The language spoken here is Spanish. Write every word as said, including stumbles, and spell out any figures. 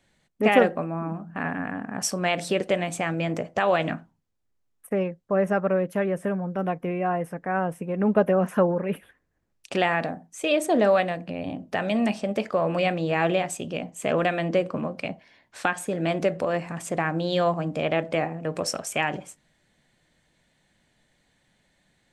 De Claro, hecho, como a, a sumergirte en ese ambiente. Está bueno. sí, podés aprovechar y hacer un montón de actividades acá, así que nunca te vas a aburrir. Claro, sí, eso es lo bueno, que también la gente es como muy amigable, así que seguramente como que fácilmente podés hacer amigos o integrarte a grupos sociales.